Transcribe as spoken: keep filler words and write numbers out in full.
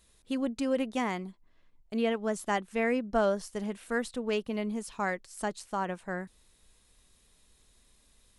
He would do it again, and yet it was that very boast that had first awakened in his heart such thought of her.